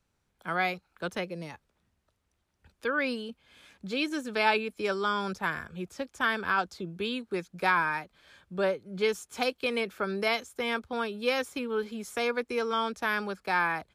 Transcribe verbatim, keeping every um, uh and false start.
All right, go take a nap. Three, Jesus valued the alone time. He took time out to be with God, but just taking it from that standpoint, yes, he was, he savored the alone time with God,